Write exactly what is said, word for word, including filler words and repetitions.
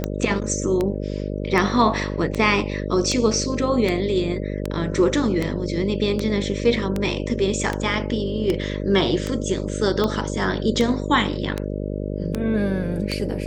江苏，然后我在我去过苏州园林呃拙政园，我觉得那边真的是非常美，特别小家碧玉，每一幅景色都好像一帧画一样。嗯，是的是